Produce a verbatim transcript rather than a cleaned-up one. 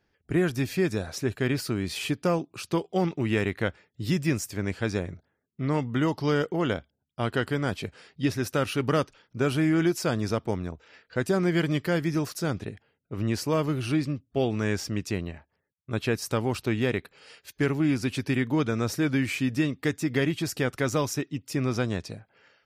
Прежде Федя, слегка рисуясь, считал, что он у Ярика единственный хозяин. Но блеклая Оля, а как иначе, если старший брат даже ее лица не запомнил, хотя наверняка видел в центре, внесла в их жизнь полное смятение. Начать с того, что Ярик впервые за четыре года на следующий день категорически отказался идти на занятия.